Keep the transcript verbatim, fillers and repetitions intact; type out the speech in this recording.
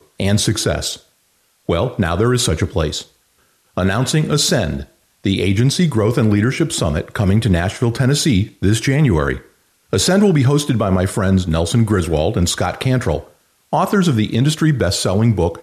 and success. Well, now there is such a place. Announcing Ascend, the Agency Growth and Leadership Summit coming to Nashville, Tennessee this January. Ascend will be hosted by my friends Nelson Griswold and Scott Cantrell, authors of the industry best-selling book,